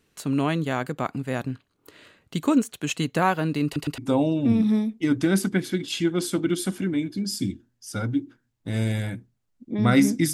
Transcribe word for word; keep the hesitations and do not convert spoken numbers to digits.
zum neuen Jahr gebacken werden. Die Kunst besteht darin, den Então, Uhum. eu tenho essa perspectiva sobre o sofrimento em si, sabe? É, mas Uhum.